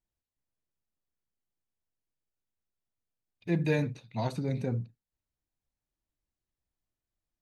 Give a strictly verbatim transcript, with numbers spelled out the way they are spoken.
ابدا انت، لو عايز تبدا انت ابدا.